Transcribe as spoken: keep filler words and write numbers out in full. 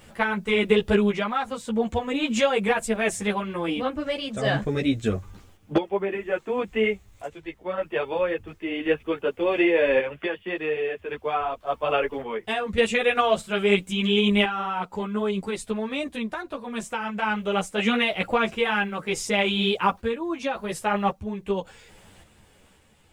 Cante del Perugia. Matos, buon pomeriggio e grazie per essere con noi. Buon pomeriggio. Ciao, buon pomeriggio. Buon pomeriggio a tutti, a tutti quanti, a voi, a tutti gli ascoltatori. È un piacere essere qua a parlare con voi. È un piacere nostro averti in linea con noi in questo momento. Intanto, come sta andando la stagione? È qualche anno che sei a Perugia, quest'anno appunto